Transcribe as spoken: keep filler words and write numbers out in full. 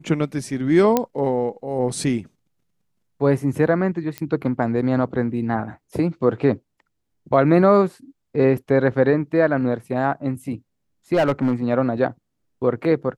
mucho no te sirvió o, o sí? Pues sinceramente yo siento que en pandemia no aprendí nada, ¿sí? ¿Por qué? O al menos este, referente a la universidad en sí, sí, a lo que me enseñaron allá. ¿Por qué?